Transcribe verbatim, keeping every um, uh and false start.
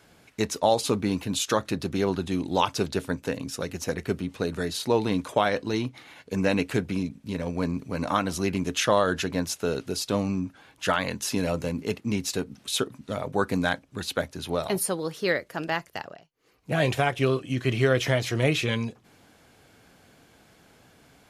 it's also being constructed to be able to do lots of different things. Like it said, it could be played very slowly and quietly, and then it could be, you know, when, when Anna's leading the charge against the, the stone giants, you know, then it needs to uh, work in that respect as well. And so we'll hear it come back that way. Yeah, in fact, you'll you could hear a transformation